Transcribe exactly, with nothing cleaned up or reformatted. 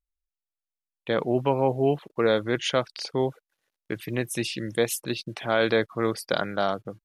Der Obere Hof oder Wirtschaftshof befindet sich im westlichen Teil der Klosteranlage.